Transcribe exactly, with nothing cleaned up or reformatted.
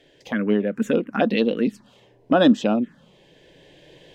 Kind of weird episode. I did, at least. My name's Sean.